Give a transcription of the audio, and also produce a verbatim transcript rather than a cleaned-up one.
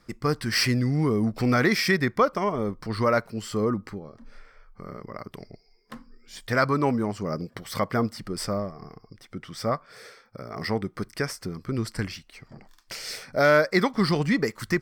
des potes chez nous, euh, ou qu'on allait chez des potes, hein, pour jouer à la console, ou pour... Euh, euh, voilà, dans... C'était la bonne ambiance, voilà, donc pour se rappeler un petit peu ça, un petit peu tout ça, euh, un genre de podcast un peu nostalgique. Voilà. Euh, et donc aujourd'hui, bah écoutez,